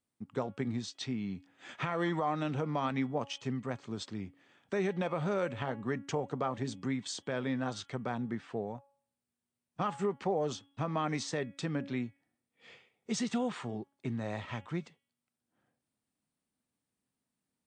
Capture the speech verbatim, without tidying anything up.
gulping his tea. Harry, Ron, and Hermione watched him breathlessly. They had never heard Hagrid talk about his brief spell in Azkaban before. After a pause, Hermione said timidly, "Is it awful in there, Hagrid?"